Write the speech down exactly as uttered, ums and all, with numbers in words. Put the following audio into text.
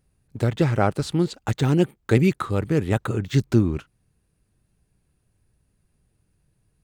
درجہ حرارتس منز اچانک کمی کھٲر مےٚ ریکہٕ اڈِجہِ تٲر ۔